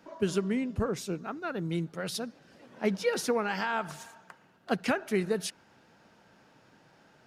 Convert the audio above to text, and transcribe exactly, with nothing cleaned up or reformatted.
is a mean person. I'm not a mean person. I just want to have a country that's